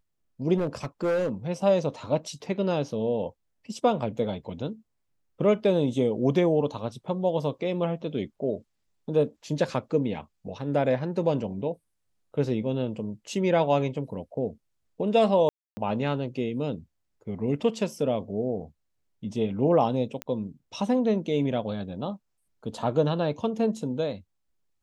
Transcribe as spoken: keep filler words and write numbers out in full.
우리는 가끔 회사에서 다 같이 퇴근해서 피시방 갈 때가 있거든? 그럴 때는 이제 오 대 오로 다 같이 편먹어서 게임을 할 때도 있고, 근데 진짜 가끔이야. 뭐 한 달에 한두 번 정도? 그래서 이거는 좀 취미라고 하긴 좀 그렇고, 혼자서 많이 하는 게임은 그 롤토체스라고 이제 롤 안에 조금 파생된 게임이라고 해야 되나? 그 작은 하나의 컨텐츠인데,